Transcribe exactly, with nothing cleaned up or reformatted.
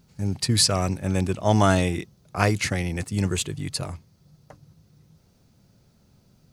in Tucson, and then did all my eye training at the University of Utah.